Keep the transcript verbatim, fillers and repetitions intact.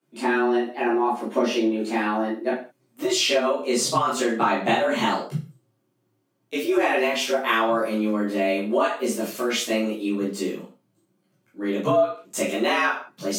talent, and I'm all for pushing new talent. This show is sponsored by BetterHelp. If you had an extra hour in your day, what is the first thing that you would do? Read a book, take a nap, play